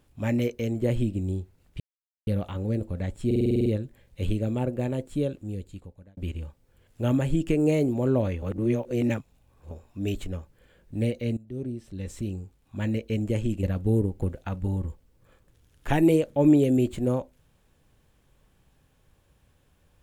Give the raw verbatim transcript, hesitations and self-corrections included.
mane en jahigni piero ang'wen kod achiel e higa mar gana achiel mia ochiko kod abiriyo. Ng'ama hike ng'eny moloyo Oduyo ina michno ne en Doris Lessing mane en jahigni aboro kod aboro. Kane omiye michno